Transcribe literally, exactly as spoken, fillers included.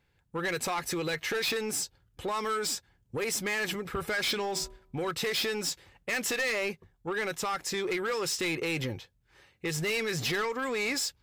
We're going to talk to electricians, plumbers, waste management professionals, morticians, and today we're going to talk to a real estate agent. His name is Gerald Ruiz.